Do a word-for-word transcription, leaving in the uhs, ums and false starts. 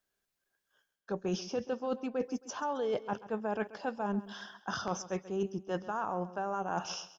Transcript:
Gobeithio dy fod di wedi talu ar gyfer y cyfan achos fe gei di dy ddal fel arall.